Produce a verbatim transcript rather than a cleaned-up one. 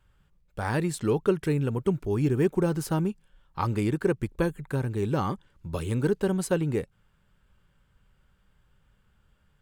Paris local ட்ரெயின்ல மட்டும் போயிறவே கூடாது சாமி, அங்க இருக்குற பிக்பாக்கெட்காரங்க எல்லாம் பயங்கர திறமைசாலிங்க.